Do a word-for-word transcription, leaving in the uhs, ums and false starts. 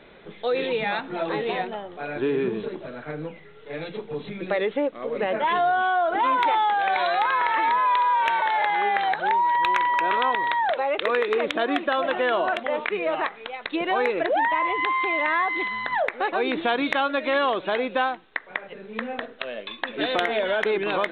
Hoy día, hoy día. Para sí, sí, sí. Trabajarlo, que han hecho posible. Parece ah, bueno. ¡Bravo! ¡Bravo! Perdón. Oye, ¿y Sarita dónde quedó? Sí, o sea, quiero Oye. presentar esa sociedad. Oye, Sarita, ¿dónde quedó? Sarita. Para terminar. Sí, por favor.